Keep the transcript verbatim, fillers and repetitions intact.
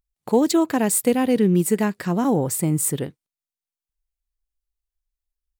工場から捨てられる水が川を汚染する。